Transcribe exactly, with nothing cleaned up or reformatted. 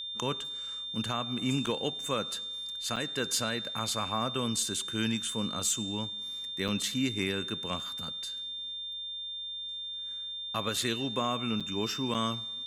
Gott und haben ihm geopfert seit der Zeit Asarhadons, des Königs von Assur, der uns hierher gebracht hat. Aber Zerubabel und Joschua